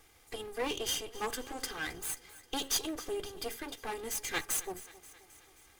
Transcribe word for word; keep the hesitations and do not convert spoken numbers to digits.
been reissued multiple times, each including different bonus tracks for